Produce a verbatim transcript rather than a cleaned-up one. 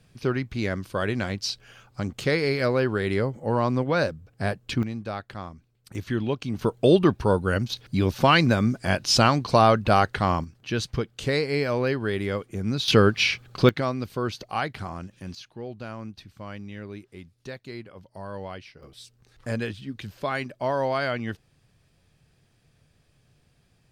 thirty p.m. Friday nights on K A L A Radio or on the web at tune in dot com. If you're looking for older programs, you'll find them at soundcloud dot com. Just put K A L A Radio in the search, click on the first icon, and scroll down to find nearly a decade of R O I shows. And as you can find R O I on your